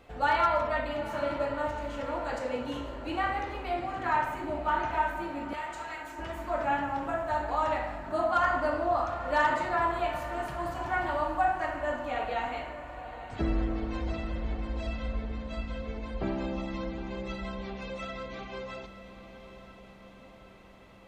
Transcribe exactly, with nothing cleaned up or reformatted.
Via Obra DM सलीगंज station होकर चलेगी। बिना व्यक्ति मेमू इटारसी भोपाल इटारसी विंध्याचल एक्सप्रेस को अठारह नवंबर तक और भोपाल दमोह राज्यरानी एक्सप्रेस को सत्रह नवंबर तक रद्द किया गया है।